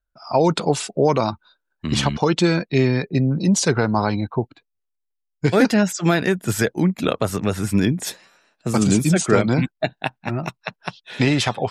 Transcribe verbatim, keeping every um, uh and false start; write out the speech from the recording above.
out of order. Mhm. Ich habe heute äh, in Instagram mal reingeguckt. Heute hast du mein Insta, das ist ja unglaublich. Was, was ist ein Insta? Was, was ist ein Instagram? Insta, ne? Ja. Nee, ich habe auch